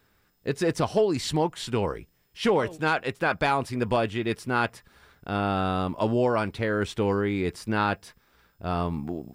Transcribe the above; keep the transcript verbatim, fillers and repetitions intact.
It's it's a holy smoke story. Sure, it's not it's not balancing the budget. It's not um, a war on terror story. It's not um,